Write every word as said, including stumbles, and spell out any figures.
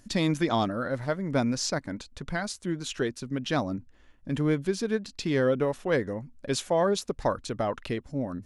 Retains the honor of having been the second to pass through the Straits of Magellan and to have visited Tierra del Fuego as far as the parts about Cape Horn.